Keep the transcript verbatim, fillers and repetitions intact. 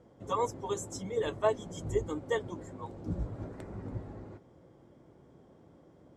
compétences pour estimer la validité d'un tel document.